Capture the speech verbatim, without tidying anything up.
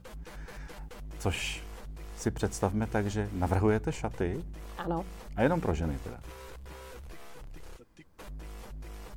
Což si představme tak, že navrhujete šaty. Ano. A jenom pro ženy teda.